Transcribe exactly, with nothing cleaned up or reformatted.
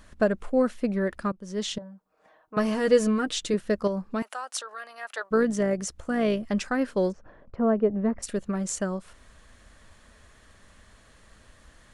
but a poor figure at composition. My head is much too fickle. My thoughts are running after birds' eggs, play, and trifles, till I get vexed with myself.